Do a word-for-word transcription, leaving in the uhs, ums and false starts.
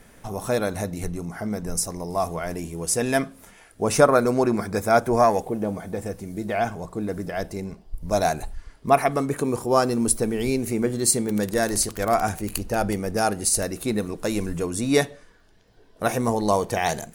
وخير الهدي هدي محمد صلى الله عليه وسلم، وشر الأمور محدثاتها، وكل محدثة بدعة، وكل بدعة ضلالة. مرحبا بكم إخواني المستمعين في مجلس من مجالس قراءة في كتاب مدارج السالكين ابن القيم الجوزية رحمه الله تعالى.